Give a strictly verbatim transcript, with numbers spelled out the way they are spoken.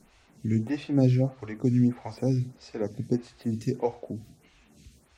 Le défi majeur pour l'économie française, c'est la compétitivité hors coût.